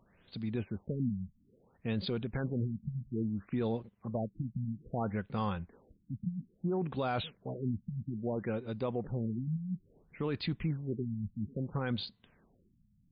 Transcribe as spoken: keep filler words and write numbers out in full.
to be disassembled. And so it depends on how you feel about keeping the project on. Field glass, like a, a double pane, it's really two pieces of glass. And sometimes